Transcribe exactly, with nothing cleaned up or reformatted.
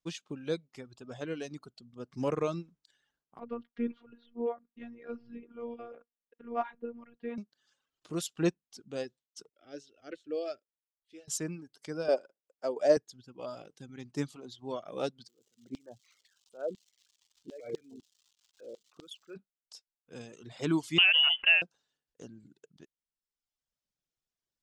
بوش بول ليج بتبقى حلوة لأني كنت بتمرن عضلتين في الأسبوع، يعني قصدي اللي هو الواحدة مرتين. برو سبليت بقت عايز عارف اللي هو فيها سنة كده، أوقات بتبقى تمرينتين في الأسبوع، أوقات بتبقى تمرينة، فاهم؟ لكن آه، برو سبليت آه، الحلو فيها ال... ب-